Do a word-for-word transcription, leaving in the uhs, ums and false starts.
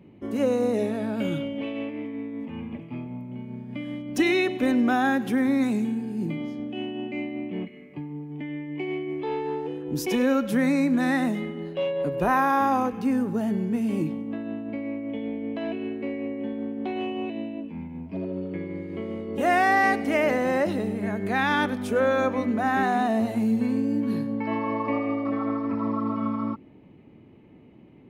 Yeah. Deep in my dreams, I'm still dreaming about you and me. Yeah, yeah, I got a troubled mind.